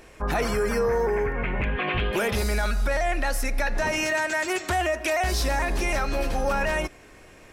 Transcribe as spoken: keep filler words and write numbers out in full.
Hayoyo kweli mimi nampenda, sikatai, ila ananipelekesha haki ya Mungu warai.